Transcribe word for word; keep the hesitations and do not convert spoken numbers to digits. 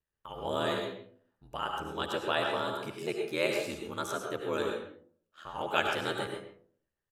आवय, बाथरूमाच्या पायपांत कितले केंस शिरकून आसात तें पळय. हांव काडचें ना तें.